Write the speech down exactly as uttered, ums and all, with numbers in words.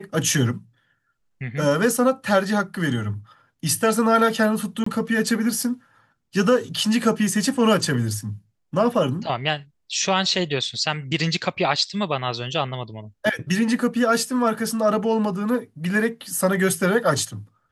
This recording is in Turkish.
açıyorum. Hı hı. Ee, ve sana tercih hakkı veriyorum. İstersen hala kendi tuttuğun kapıyı açabilirsin. Ya da ikinci kapıyı seçip onu açabilirsin. Ne yapardın? Tamam, yani şu an şey diyorsun, sen birinci kapıyı açtın mı bana az önce, anlamadım onu. Evet, birinci kapıyı açtım ve arkasında araba olmadığını bilerek sana göstererek açtım.